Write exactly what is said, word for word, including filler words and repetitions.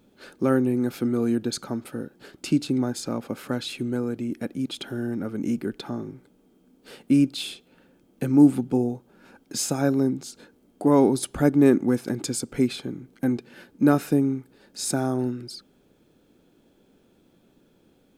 learning a familiar discomfort, teaching myself a fresh humility at each turn of an eager tongue. Each immovable silence grows pregnant with anticipation, and nothing sounds